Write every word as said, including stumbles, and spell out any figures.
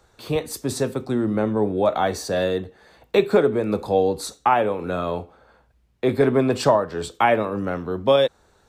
Can't specifically remember what I said. It could have been the Colts. I don't know. It could have been the Chargers. I don't remember. But